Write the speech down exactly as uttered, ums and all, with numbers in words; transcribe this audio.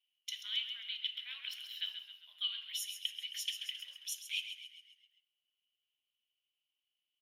Devine remained proud of the film, although it received a mixed critical reception.